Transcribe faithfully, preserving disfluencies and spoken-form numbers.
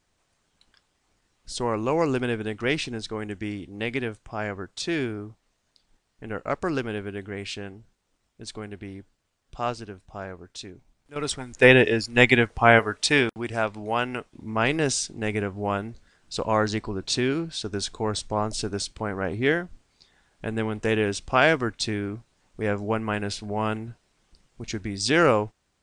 So our lower limit of integration is going to be negative pi over two, and our upper limit of integration is going to be positive pi over two. Notice when theta is negative pi over two, we'd have one minus negative one, so r is equal to two, so this corresponds to this point right here. And then when theta is pi over two, we have one minus one, which would be zero,